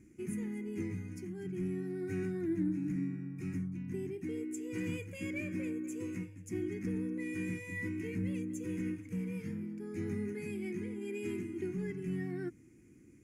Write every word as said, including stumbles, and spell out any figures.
सारी चोरियां तेरे पीछे तेरे पीछे चल तू मैं आंखें मीचे तेरे हाथों में है मेरी डोरियां।